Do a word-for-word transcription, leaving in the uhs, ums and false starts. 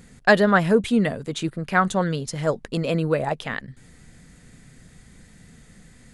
Adam, I hope you know that you can count on me to help in any way I can.